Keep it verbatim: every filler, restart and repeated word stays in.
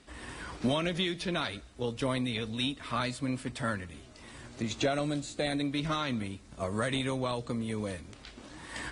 One of you tonight will join the elite Heisman fraternity. These gentlemen standing behind me are ready to welcome you in.